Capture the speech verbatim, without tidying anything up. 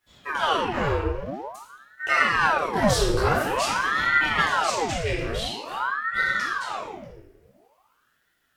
Some cards, some papers.